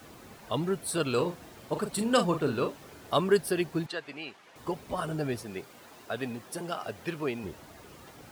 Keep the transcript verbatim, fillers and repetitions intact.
అమృత్సర్లో ఒక చిన్న హోటల్లో అమృత్సరీ కుల్చా తిని గొప్ప ఆనందం వేసింది. అది నిజంగా అదిరిపోయింది.